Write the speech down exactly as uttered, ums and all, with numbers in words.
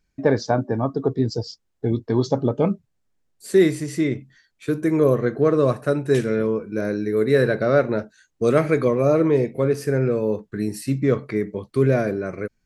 Interesante, ¿no? ¿Tú qué piensas? ¿Te, te gusta Platón? Sí, sí, sí. Yo tengo recuerdo bastante de la, la alegoría de la caverna. ¿Podrás recordarme cuáles eran los principios que postula en la